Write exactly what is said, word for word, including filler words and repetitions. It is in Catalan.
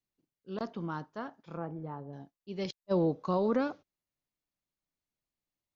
la tomata ratllada i deixeu-ho coure